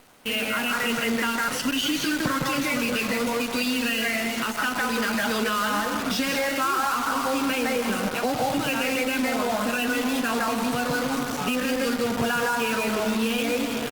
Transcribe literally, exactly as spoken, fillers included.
Are reprezentat sfârșitul procesului de constituire a statului național, jertfa a fost imensă. opt sute de mii de morți răniți au dispărut din rândul populației României,